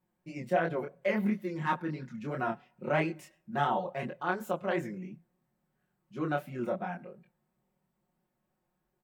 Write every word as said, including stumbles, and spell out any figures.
in charge of everything happening to Jonah right now. And unsurprisingly, Jonah feels abandoned.